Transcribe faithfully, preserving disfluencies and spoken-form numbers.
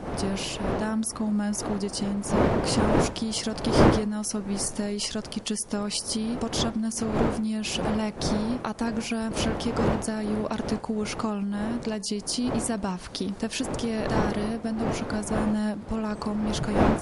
odzież damską, męską, dziecięcą, książki, środki higieny osobistej, środki czystości. Potrzebne są również leki, a także wszelkiego rodzaju artykuły szkolne dla dzieci i zabawki. Te wszystkie dary będą przekazane Polakom mieszkającym